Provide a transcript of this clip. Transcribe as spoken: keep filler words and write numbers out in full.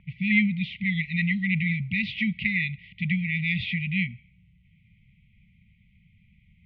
to fill you with the Spirit, and then you're going to do the best you can to do what I've asked you to do.